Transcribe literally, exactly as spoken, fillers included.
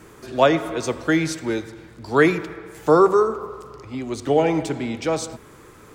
life as a priest with great fervor. He was going to be just